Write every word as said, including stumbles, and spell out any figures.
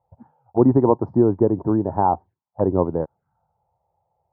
What do you think about the Steelers getting three and a half heading over there?